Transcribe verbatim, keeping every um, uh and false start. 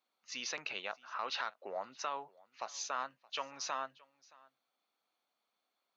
自星期日考察廣州、佛山、中山